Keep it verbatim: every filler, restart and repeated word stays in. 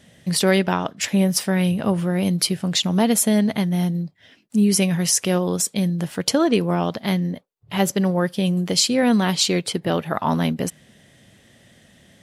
story about transferring over into functional medicine and then using her skills in the fertility world, and has been working this year and last year to build her online business.